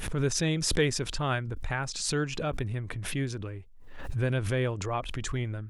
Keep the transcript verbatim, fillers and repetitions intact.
For the same space of time the past surged up in him confusedly. Then a veil dropped between them.